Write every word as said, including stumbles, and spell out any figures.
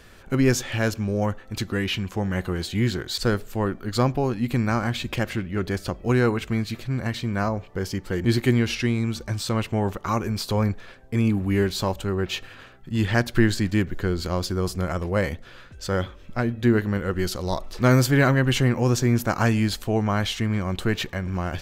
O B S has more integration for macOS users. So for example, you can now actually capture your desktop audio, which means you can actually now basically play music in your streams and so much more without installing any weird software, which you had to previously do because obviously there was no other way. So I do recommend O B S a lot. Now in this video, I'm going to be showing all the settings that I use for my streaming on Twitch and my